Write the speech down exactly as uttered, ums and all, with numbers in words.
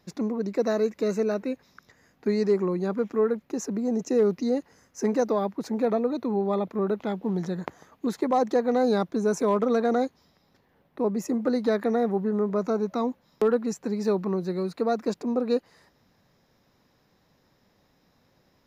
Customer को दिक्कत आ रही थी कैसे लाते, तो ये देख लो यहाँ पे प्रोडक्ट के सभी के नीचे होती है संख्या, तो आपको संख्या डालोगे तो वो वाला प्रोडक्ट आपको मिल जाएगा। उसके बाद क्या करना है, यहाँ पे जैसे ऑर्डर लगाना है, तो अभी सिंपली क्या करना है वो भी मैं बता देता हूँ। प्रोडक्ट इस तरीके से ओपन हो जाएगा। उसके बाद कस्टमर के